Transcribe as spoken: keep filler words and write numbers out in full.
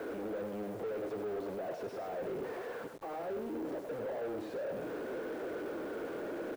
when you break the rules of that society. I have always said